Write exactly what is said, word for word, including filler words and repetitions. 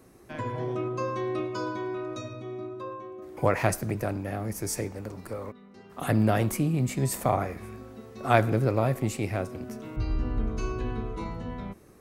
What has to be done now is to save the little girl. I'm ninety and she was five. I've lived a life and she hasn't.